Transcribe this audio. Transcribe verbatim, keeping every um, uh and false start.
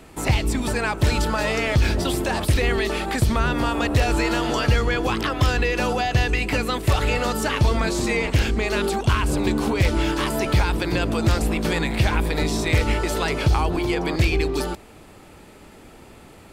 Tattoos and I bleach my hair, so stop staring, cause my mama doesn't. I'm wondering why I'm under the weather, because I'm fucking on top of my shit. Man, I'm too awesome to quit. I stay coughing up a lung, sleep in a coffin and shit. It's like all we ever needed was